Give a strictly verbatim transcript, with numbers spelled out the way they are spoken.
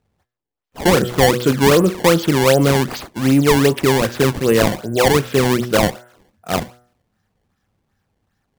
Course. Well, to grow the course enrollment, we were looking at simply at what are things that uh,